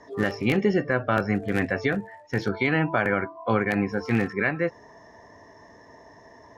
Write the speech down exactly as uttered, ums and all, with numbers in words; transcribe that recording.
Las siguientes etapas de implementación se sugieren para or- organizaciones grandes